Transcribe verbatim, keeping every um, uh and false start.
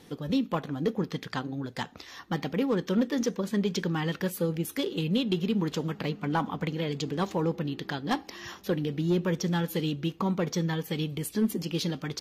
வந்து இம்பார்ட்டன்ட் வந்து கொடுத்துட்டு இருக்காங்க உங்களுக்கு. மற்றபடி ஒரு தொண்ணூத்தஞ்சு பெர்சென்டேஜுக்கு மேல இருக்க சர்வீஸ்க்கு எனி டிகிரி முடிச்சவங்க ட்ரை பண்ணலாம் அப்படிங்கிற எலிஜிபிள் தான் ஃபாலோ பண்ணிட்டு இருக்காங்க. சோ நீங்க பிஏ படிச்சிருந்தாலும் சரி, பிகாம் படிச்சிருந்தாலும் சரி, டிஸ்டன்ஸ் எஜுகேஷன்ல படிச்சு